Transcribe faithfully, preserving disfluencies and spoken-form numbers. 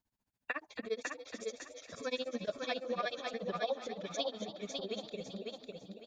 Activists claim the pipeline to the Baltic Sea is leaking.